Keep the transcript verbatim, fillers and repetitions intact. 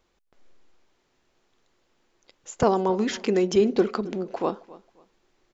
стала малышкиной день только буква